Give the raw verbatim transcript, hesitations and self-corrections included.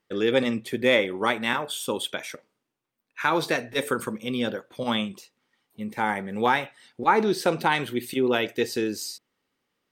living in today, right now, so special. How is that different from any other point in time? And why why do sometimes we feel like this is